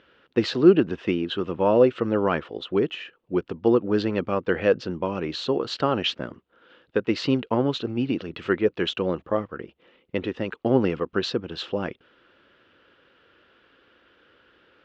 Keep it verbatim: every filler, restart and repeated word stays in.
They saluted the thieves with a volley from their rifles, which, with the bullet whizzing about their heads and bodies, so astonished them that they seemed almost immediately to forget their stolen property, and to think only of a precipitous flight.